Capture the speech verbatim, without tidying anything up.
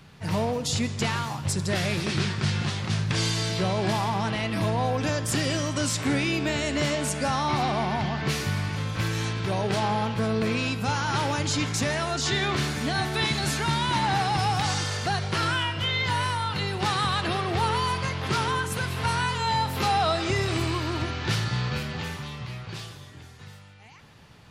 Holds you down today. Go on and hold her till the screaming is gone. Go on, believe her when she tells you nothing is wrong. But I'm the only one who'll walk across the fire for you.